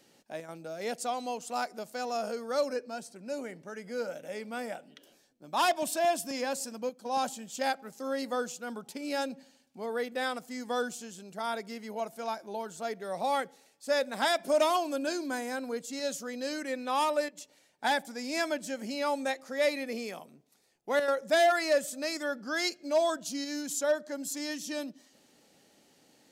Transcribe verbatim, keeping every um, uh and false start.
And uh, it's almost like the fella who wrote it must have knew him pretty good. Amen. The Bible says this in the book of Colossians chapter three, verse number ten. We'll read down a few verses and try to give you what I feel like the Lord's laid to our heart. It said, and have put on the new man, which is renewed in knowledge after the image of him that created him, where there is neither Greek nor Jew, circumcision